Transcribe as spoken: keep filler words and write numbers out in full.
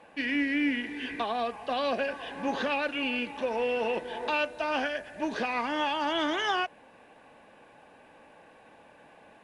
आता है बुखार को, आता है बुखार।